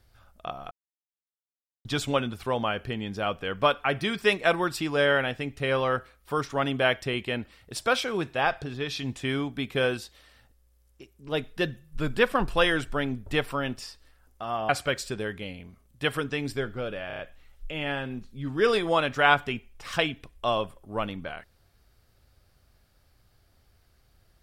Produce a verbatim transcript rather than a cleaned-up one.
Uh, just wanted to throw my opinions out there. But I do think Edwards-Helaire and I think Taylor, first running back taken, especially with that position too, because like the the different players bring different uh, aspects to their game, different things they're good at. And you really want to draft a type of running back.